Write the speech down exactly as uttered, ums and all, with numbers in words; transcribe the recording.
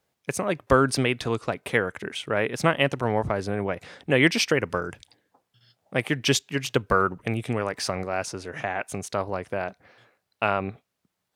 It's not like birds made to look like characters, right? It's not anthropomorphized in any way. No, you're just straight a bird. Like you're just you're just a bird, and you can wear like sunglasses or hats and stuff like that. Um,